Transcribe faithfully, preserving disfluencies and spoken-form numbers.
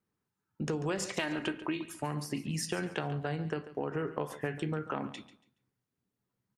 The West Canada Creek forms the eastern town line, the border of Herkimer County.